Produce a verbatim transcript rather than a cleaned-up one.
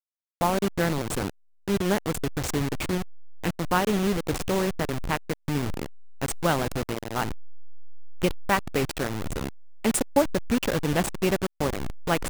quality journalism, relentlessly pursuing the truth and providing you with the stories that impact your community, as well as your daily life. Get fact-based journalism and support the future of investigative reporting, like